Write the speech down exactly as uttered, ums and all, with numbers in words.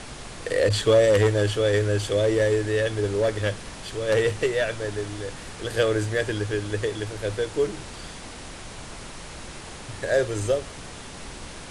شوية هنا شوية هنا، شوية يعمل الواجهة، شوية يعمل الخوارزميات اللي في اللي في الخلفية كله. ايوه بالظبط.